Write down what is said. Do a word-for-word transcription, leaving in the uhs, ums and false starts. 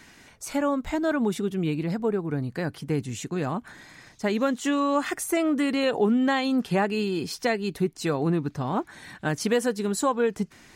새로운 패널을 모시고 좀 얘기를 해보려고 그러니까요. 기대해 주시고요. 자, 이번 주 학생들의 온라인 개학이 시작이 됐죠. 오늘부터. 아, 집에서 지금 수업을 듣